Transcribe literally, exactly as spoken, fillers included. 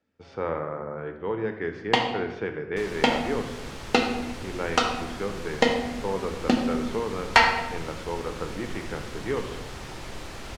Esa gloria que siempre se le debe a Dios y la inclusión de todas las personas en las obras salvíficas de Dios.